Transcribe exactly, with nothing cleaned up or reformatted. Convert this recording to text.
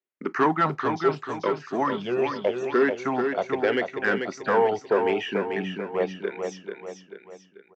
The program consists of four years of spiritual, academic, and pastoral formation in residence.